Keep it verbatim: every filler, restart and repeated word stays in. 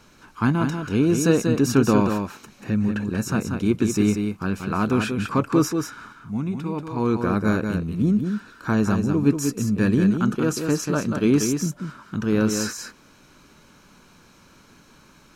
Reinhard Rehse in Düsseldorf, Helmut Lesser in Gebesee, Ralf Ladusch in Cottbus, Monitor Paul Gager in Wien, Kaiser Mulowitz in Berlin, Andreas Fessler in Dresden, Andreas